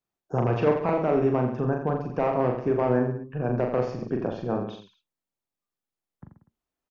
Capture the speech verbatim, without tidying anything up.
La major part del Líban té una quantitat relativament gran de precipitacions.